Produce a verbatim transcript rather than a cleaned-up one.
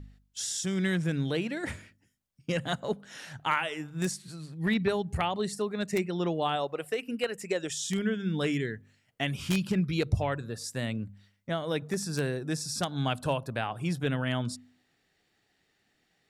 sooner than later. You know, I this rebuild probably still going to take a little while, but if they can get it together sooner than later, and he can be a part of this thing, you know, like this is a this is something I've talked about. He's been around